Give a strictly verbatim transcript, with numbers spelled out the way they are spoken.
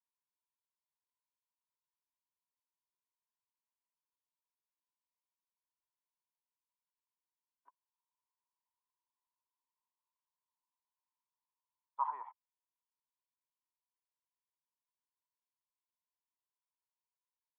صحيح.